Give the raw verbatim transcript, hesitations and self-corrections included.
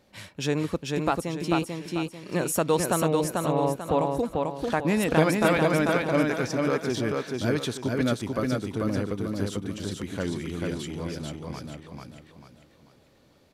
že jednoducho že pacienti, pacienti sa dostanú, dostanú po roku, po roku. Tak nie, nie, tam je taká situácia, že najväčšia skupina tých pacientov, ktorí majú hepatitidu C, sú tí, čo si pýchajú ihly a súhlasia na komanie.